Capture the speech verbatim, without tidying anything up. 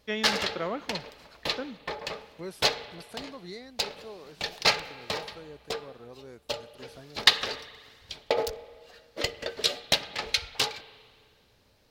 ¿Qué hay en tu trabajo? ¿Qué tal? Pues me está yendo bien, de hecho, es un tema que me gusta, ya tengo alrededor de, de tres años.